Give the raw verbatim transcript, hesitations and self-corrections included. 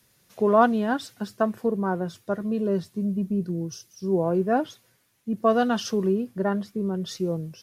Colònies estan formades per milers d'individus zooides i poden assolir grans dimensions.